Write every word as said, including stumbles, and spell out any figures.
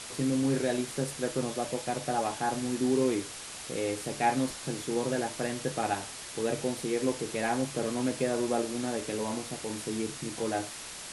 siendo muy realistas, creo que nos va a tocar trabajar muy duro y eh, sacarnos el sudor de la frente para poder conseguir lo que queramos, pero no me queda duda alguna de que lo vamos a conseguir, Nicolás.